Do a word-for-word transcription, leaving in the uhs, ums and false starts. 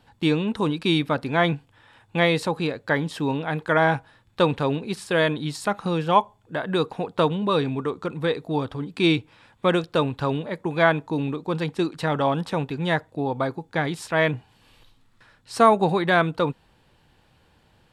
tiếng Thổ Nhĩ Kỳ và tiếng Anh. Ngay sau khi hạ cánh xuống Ankara, Tổng thống Israel Isaac Herzog đã được hộ tống bởi một đội cận vệ của Thổ Nhĩ Kỳ và được Tổng thống Erdogan cùng đội quân danh dự chào đón trong tiếng nhạc của bài quốc ca Israel. Sau cuộc hội đàm, Tổng